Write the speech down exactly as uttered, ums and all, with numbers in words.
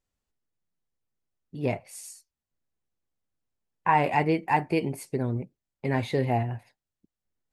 Yes. I I did I didn't spit on it, and I should have.